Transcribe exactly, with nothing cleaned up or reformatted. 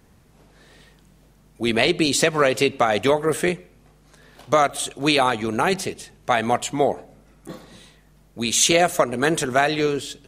We may be separated by geography, but we are united by much more. We share fundamental values